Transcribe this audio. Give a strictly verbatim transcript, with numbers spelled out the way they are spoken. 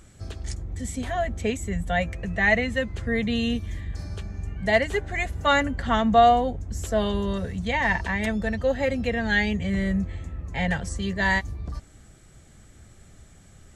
to see how it tastes. Like that is a pretty that is a pretty fun combo. So yeah, I am gonna go ahead and get in line and and I'll see you guys.